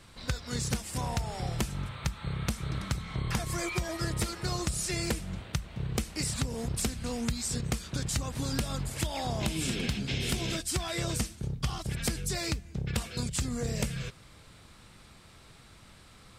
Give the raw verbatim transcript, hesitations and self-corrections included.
Memories that fall. Every moment to no scene is home to no reason. The trouble unfolds. For the trials of today, I'm no dread.